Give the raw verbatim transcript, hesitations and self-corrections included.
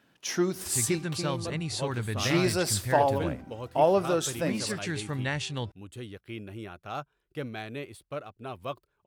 truth to give themselves any sort of advantage Jesus following, all of those things. Researchers from national